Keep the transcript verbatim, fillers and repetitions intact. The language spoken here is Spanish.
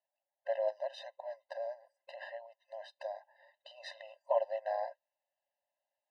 pero al darse cuenta que Hewitt no está, Kingsley ordena